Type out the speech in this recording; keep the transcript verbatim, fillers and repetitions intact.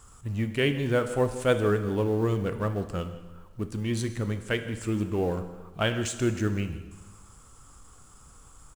And you gave me that fourth feather in the little room at Rembleton, with the music coming faintly through the door. I understood your meaning.